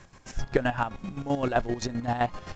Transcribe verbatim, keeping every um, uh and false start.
going to have more levels in there.